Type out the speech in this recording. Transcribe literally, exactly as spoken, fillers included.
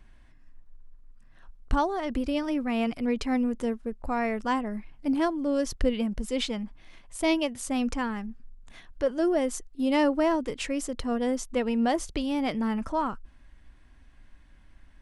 Paula obediently ran and returned with the required ladder and helped Louis put it in position, saying at the same time, "But Louis, you know well that Teresa told us that we must be in at nine o'clock."